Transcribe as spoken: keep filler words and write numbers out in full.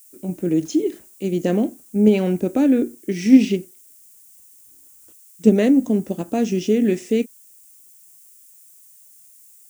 On peut le dire, évidemment, mais on ne peut pas le juger. De même qu'on ne pourra pas juger le fait